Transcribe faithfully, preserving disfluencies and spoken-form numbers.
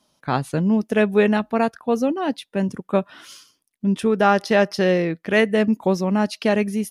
casă. Nu trebuie neapărat cozonaci, pentru că în ciuda a ceea ce credem, cozonaci chiar există.